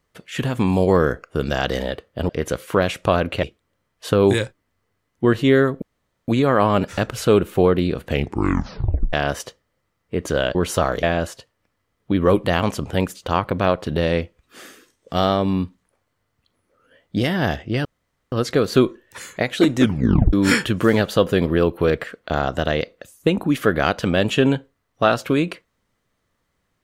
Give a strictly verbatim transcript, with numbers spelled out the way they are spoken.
should have more than that in it. And it's a fresh podcast. So yeah. We're here. We are on episode forty of Paintproof. Asked. It's a, we're sorry. Asked. We wrote down some things to talk about today. Um, yeah, yeah. Let's go. So, actually did to, to bring up something real quick uh, that I think we forgot to mention last week.